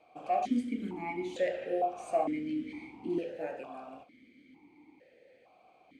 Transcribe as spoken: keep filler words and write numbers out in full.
tačnostima najviše u semenim i vaginalnim.